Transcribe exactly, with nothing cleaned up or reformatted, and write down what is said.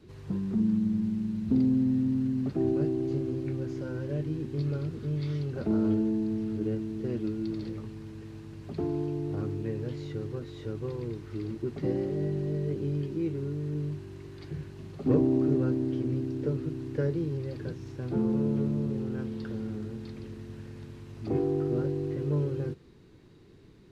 しょぼ降っている。僕は君と二人で傘の中